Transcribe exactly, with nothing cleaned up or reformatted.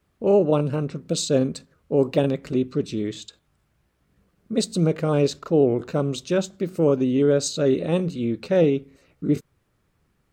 or one hundred percent organically produced. Mister Mackay's call comes just before the U S A and U K